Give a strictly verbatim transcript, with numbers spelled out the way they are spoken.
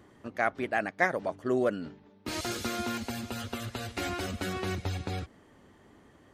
ការពីដានអាកាសរបស់ខ្លួន